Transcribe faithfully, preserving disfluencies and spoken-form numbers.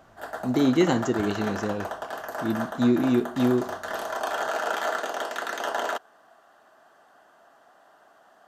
Indeed, you just answer the question yourself. You, you, you, you.